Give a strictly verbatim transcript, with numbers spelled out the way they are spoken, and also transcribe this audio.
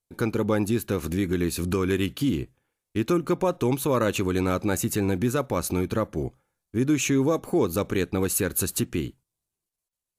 контрабандистов двигались вдоль реки и только потом сворачивали на относительно безопасную тропу, ведущую в обход запретного сердца степей.